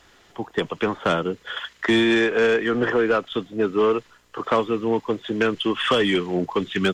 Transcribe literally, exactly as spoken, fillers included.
pouco tempo a pensar que uh, eu na realidade sou desenhador por causa de um acontecimento feio, um acontecimento